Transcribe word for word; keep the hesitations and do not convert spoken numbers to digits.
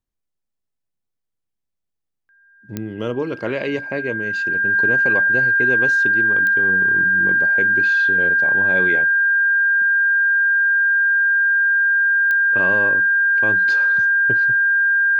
إمم، ما أنا باقول لك عليها أي حاجة ماشي، لكن كنافة لوحدها كده بس دي ما بت ما باحبش طعمها أوي يعني. آه، طنطا.